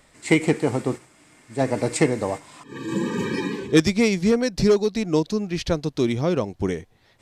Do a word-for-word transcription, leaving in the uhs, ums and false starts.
সেই ক্ষেত্রে হয়তো জায়গাটা ছেড়ে দেওয়া। এদিকে ইভিএমের ধীরগতির নতুন দৃষ্টান্ত তৈরি হয় রংপুরে।